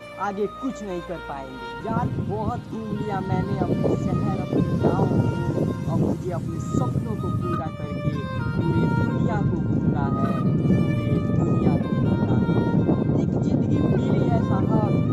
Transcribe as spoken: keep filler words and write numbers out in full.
आगे कुछ नहीं कर पाएंगे। यार बहुत घूम लिया मैंने अपने शहर अपने गाँव को, अब मुझे अपने सपनों को पूरा करके पूरे दुनिया को घूमना है, पूरे दुनिया को घूमना है। एक जिंदगी मिली है साहब।